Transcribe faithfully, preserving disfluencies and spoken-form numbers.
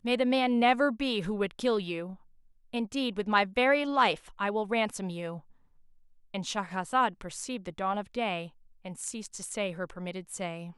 May the man never be who would kill you. Indeed, with my very life I will ransom you." And Shahrazad perceived the dawn of day and ceased to say her permitted say.